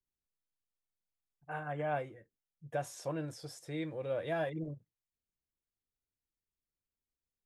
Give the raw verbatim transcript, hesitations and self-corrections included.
Ah ja, das Sonnensystem oder ja, eben.